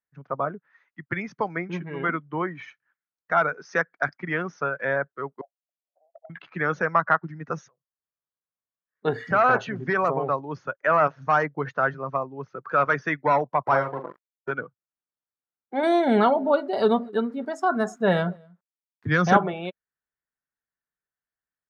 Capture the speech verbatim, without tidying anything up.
de um trabalho. E principalmente, Uhum. número dois, cara, se a a criança é eu eu que criança é macaco de imitação. Se ela te ver lavando a Então louça, ela vai gostar de lavar a louça, porque ela vai ser igual o papai ou a mamãe, entendeu? Hum, é uma boa ideia, eu não eu não tinha pensado nessa ideia. Criança é Realmente